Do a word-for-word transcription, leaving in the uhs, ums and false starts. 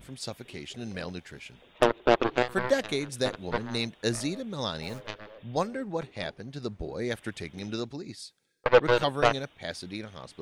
from suffocation and malnutrition. For decades, that woman named Azita Melanian wondered what happened to the boy after taking him to the police, recovering in a Pasadena hospital.